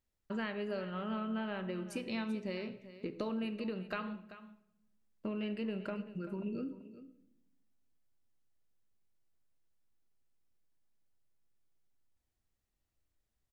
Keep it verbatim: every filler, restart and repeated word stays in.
áo dài bây giờ nó, nó, nó là đều chiết eo như thế để tôn lên cái đường cong, tôn lên cái đường cong của người phụ nữ.